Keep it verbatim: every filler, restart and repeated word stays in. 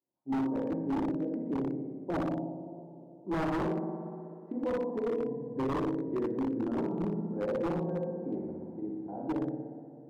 Mas é pequeno, é pequeno. Bom, mas se você vê, Jesus não despreza uma fé pequena. Ele sabe